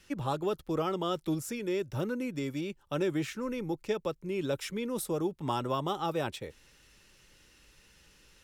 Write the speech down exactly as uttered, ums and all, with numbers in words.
ભાગવત પુરાણમાં તુલસીને ધનની દેવી અને વિષ્ણુની મુખ્ય પત્ની લક્ષ્મીનું સ્વરૂપ માનવામાં આવ્યાં છે.